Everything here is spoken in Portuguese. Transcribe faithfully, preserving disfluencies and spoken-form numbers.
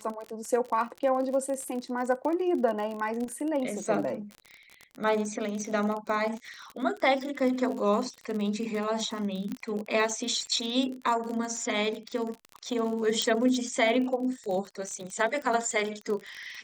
muito do seu quarto, que é onde você se sente mais acolhida, né? E mais em silêncio Exato. também. Mais em silêncio, dá uma paz. Uma técnica que eu gosto também de relaxamento é assistir alguma série que eu, que eu, eu chamo de série conforto, assim. Sabe aquela série que tu